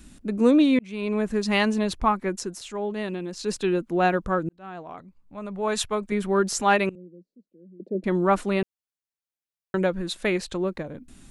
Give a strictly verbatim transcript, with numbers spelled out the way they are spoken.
The gloomy Eugene, with his hands in his pockets, had strolled in and assisted at the latter part of the dialogue. When the boy spoke these words slightingly to his sister, he took him roughly and turned up his face to look at it.